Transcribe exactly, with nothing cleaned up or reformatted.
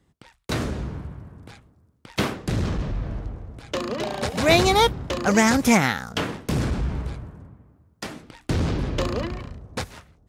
Bringing it around town.